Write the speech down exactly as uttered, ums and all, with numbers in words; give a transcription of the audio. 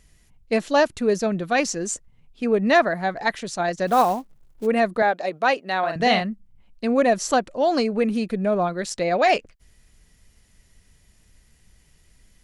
If left to his own devices, he would never have exercised at all, would have grabbed a bite now and then, and would have slept only when he could no longer stay awake.